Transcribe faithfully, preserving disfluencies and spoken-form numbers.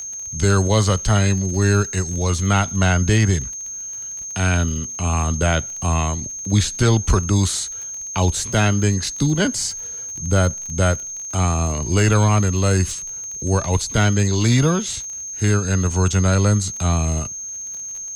there was a time where it was not mandated, and uh, that um, we still produce outstanding students that that uh, later on in life were outstanding leaders here in the Virgin Islands. Uh,